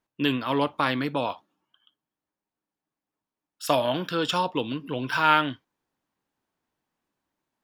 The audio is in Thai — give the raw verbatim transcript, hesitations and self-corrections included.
หนึ่งเอารถไปไม่บอกสองเธอชอบหลงหลงทาง